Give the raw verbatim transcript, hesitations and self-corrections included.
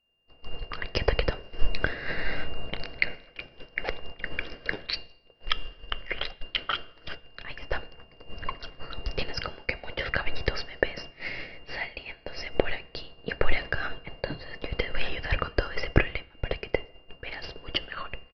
Quieto, quieto. Ahí está. Tienes como que muchos cabellitos bebés saliéndose por aquí y por acá. Entonces yo te voy a ayudar con todo ese problema para que te veas mucho mejor.